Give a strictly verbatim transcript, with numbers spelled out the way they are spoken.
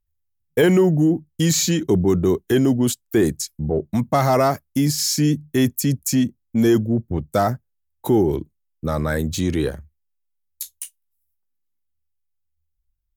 Enugu, isi obodo Enugu steeti, bụ mpaghara isi etiti na-egwupụta coal na Nigeria.